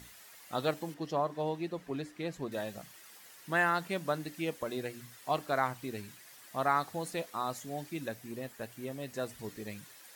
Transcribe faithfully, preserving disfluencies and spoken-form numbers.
اگر تم کچھ اور کہو گی تو پولیس کیس ہو جائے گا۔ میں آنکھیں بند کیے پڑی رہی اور کراہتی رہی اور آنکھوں سے آنسوؤں کی لکیریں تکیے میں جذب ہوتی رہیں۔